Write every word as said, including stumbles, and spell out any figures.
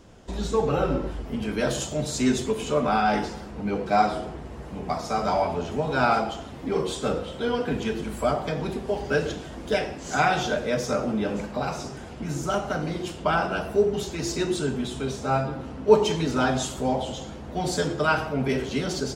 Desdobrando em diversos conselhos profissionais, no meu caso, no passado, a Ordem dos Advogados e outros tantos. Então eu acredito de fato que é muito importante que haja essa união de classe exatamente para robustecer o serviço prestado, otimizar esforços, concentrar convergências